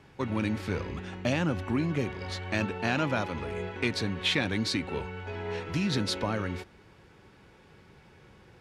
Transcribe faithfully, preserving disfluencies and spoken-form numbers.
Award-winning film, Anne of Green Gables and Anne of Avonlea, its enchanting sequel. These inspiring